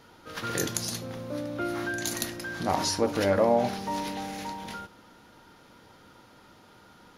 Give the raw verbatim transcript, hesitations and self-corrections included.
It's not slippery at all.